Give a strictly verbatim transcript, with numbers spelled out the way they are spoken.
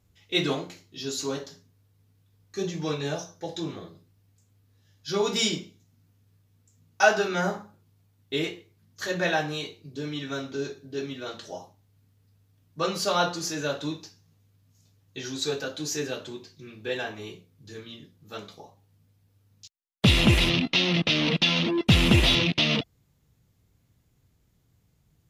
Et donc, je souhaite que du bonheur pour tout le monde. Je vous dis à demain et très belle année deux mille vingt-deux deux mille vingt-trois. Bonne soirée à tous et à toutes. Et je vous souhaite à tous et à toutes une belle année deux mille vingt-trois.